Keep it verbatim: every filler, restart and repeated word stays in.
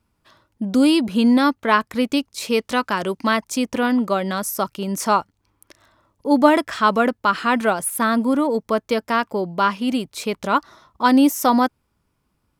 दुई भिन्न प्राकृतिक क्षेत्रका रूपमा चित्रण गर्न सकिन्छ, उबडखाबड पाहाड र साँघुरो उपत्यकाको बाहिरी क्षेत्र अनि समतल